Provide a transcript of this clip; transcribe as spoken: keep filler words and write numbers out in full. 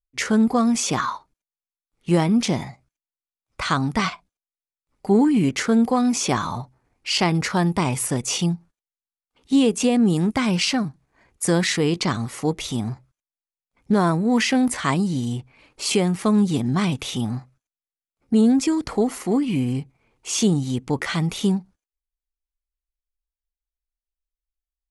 春光晓，元稹，唐代。谷雨春光晓，山川带色青。夜间明代盛，则水涨浮萍。暖屋生蚕蚁，宣风饮麦庭。鸣鸠徒浮语，信已不堪听。